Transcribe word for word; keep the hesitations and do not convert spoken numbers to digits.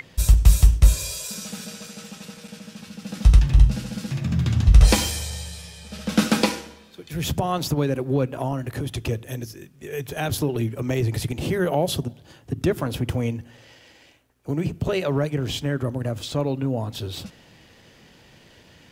So it responds the way that it would on an acoustic kit, and it's, it's absolutely amazing because you can hear also the, the difference between when we play a regular snare drum, we're going to have subtle nuances.